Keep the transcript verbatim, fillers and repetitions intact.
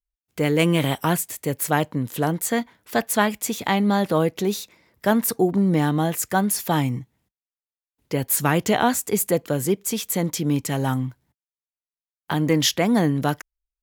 Der längere Ast der zweiten Pflanze verzweigt sich einmal deutlich, ganz oben mehrmals ganz fein. Der zweite Ast ist etwa siebzig Zentimeter lang. An den Stängeln wachsen